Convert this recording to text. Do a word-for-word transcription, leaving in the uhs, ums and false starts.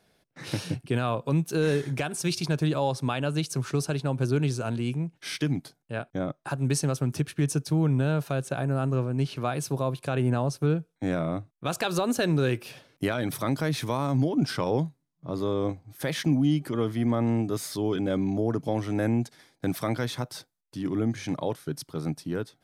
Genau. Und äh, ganz wichtig natürlich auch aus meiner Sicht, zum Schluss hatte ich noch ein persönliches Anliegen. Stimmt. Ja. ja. Hat ein bisschen was mit dem Tippspiel zu tun, ne? Falls der eine oder andere nicht weiß, worauf ich gerade hinaus will. Ja. Was gab's sonst, Hendrik? Ja, in Frankreich war Modenschau. Also Fashion Week oder wie man das so in der Modebranche nennt. Denn Frankreich hat die olympischen Outfits präsentiert.